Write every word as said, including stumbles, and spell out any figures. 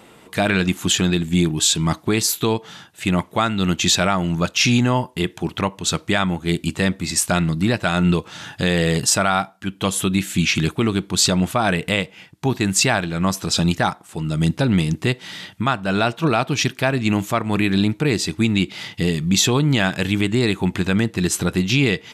la diffusione del virus, ma questo fino a quando non ci sarà un vaccino, e purtroppo sappiamo che i tempi si stanno dilatando, eh, sarà piuttosto difficile. Quello che possiamo fare è potenziare la nostra sanità fondamentalmente, ma dall'altro lato cercare di non far morire le imprese, quindi eh, bisogna rivedere completamente le strategie